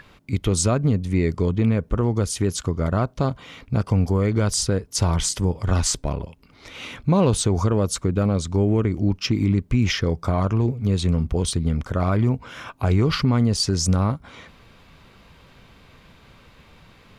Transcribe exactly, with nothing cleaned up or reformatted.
i to zadnje dvije godine Prvoga svjetskog rata, nakon kojega se carstvo raspalo. Malo se u Hrvatskoj danas govori, uči ili piše o Karlu, njezinom posljednjem kralju, a još manje se zna